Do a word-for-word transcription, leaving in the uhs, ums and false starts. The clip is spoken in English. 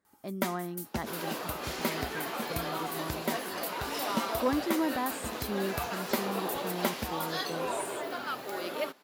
and knowing that you're going to come to the going to do my best to continue playing for this